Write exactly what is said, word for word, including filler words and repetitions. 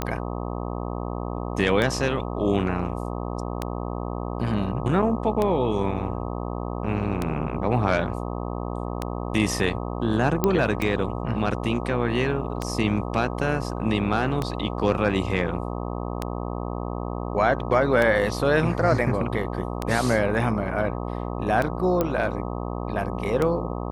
acá. Te voy a hacer una. Ujú. Una un poco. mm, vamos a ver. Dice: largo ¿Qué? larguero, Ujú. Martín Caballero, sin patas ni manos y corra ligero. What? What, güey? Eso es un trabalengua. Ok, ok. Déjame ver, déjame ver. A ver. Largo, lar- larguero.